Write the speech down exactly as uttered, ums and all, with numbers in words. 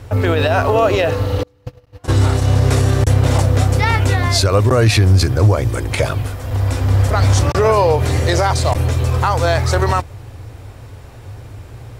Happy with that, weren't you? Celebrations in the Wainman camp. Frank's drove his ass off out there, so every man